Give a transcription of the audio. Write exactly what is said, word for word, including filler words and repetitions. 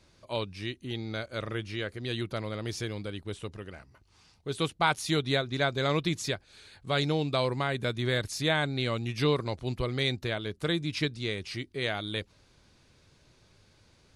oggi in regia che mi aiutano nella messa in onda di questo programma. Questo spazio di Al di là della notizia va in onda ormai da diversi anni, ogni giorno puntualmente alle tredici e dieci e alle